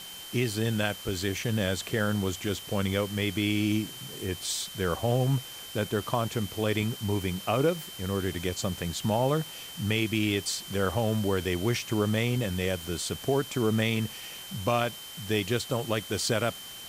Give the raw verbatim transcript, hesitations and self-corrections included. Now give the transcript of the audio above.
is in that position, as Karen was just pointing out. Maybe it's their home that they're contemplating moving out of in order to get something smaller. Maybe it's their home where they wish to remain and they have the support to remain, but they just don't like the setup